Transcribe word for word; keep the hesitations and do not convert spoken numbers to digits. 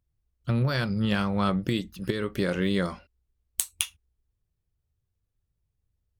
Angwen nyang wang abic bedo pyera aryo.